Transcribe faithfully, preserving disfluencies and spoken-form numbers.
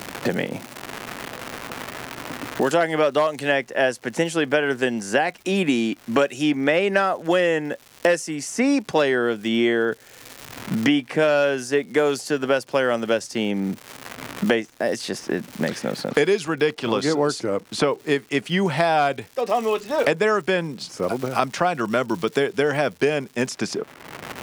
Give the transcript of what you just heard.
to me. We're talking about Dalton Knecht as potentially better than Zach Edey, but he may not win S E C Player of the Year because it goes to the best player on the best team. It's just, it makes no sense. It is ridiculous. Don't get worked up. So if, if you had... Don't tell me what to do. And there have been... Settle down. I'm trying to remember, but there there have been instances...